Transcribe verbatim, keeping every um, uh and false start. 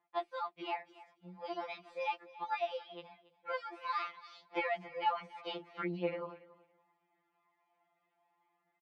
A Soviet lunatic blade. Newsflash, there is no escape for you.